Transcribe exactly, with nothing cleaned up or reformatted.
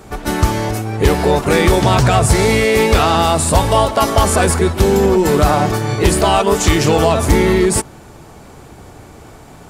Eu comprei uma casinha, só falta passar a escritura. Está no tijolo à vista.